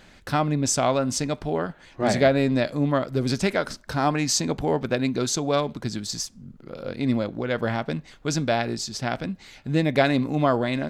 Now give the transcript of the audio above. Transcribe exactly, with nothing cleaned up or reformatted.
Comedy Masala in Singapore. Right. There's a guy named that Umar. There was a Takeout Comedy Singapore, but that didn't go so well because it was just, uh, anyway, whatever happened. It wasn't bad. It just happened. And then a guy named Umar Reina